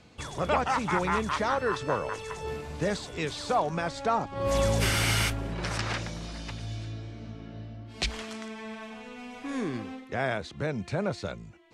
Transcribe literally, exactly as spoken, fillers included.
What's he doing in Chowder's world? This is so messed up. Hmm. Yes, Ben Tennyson.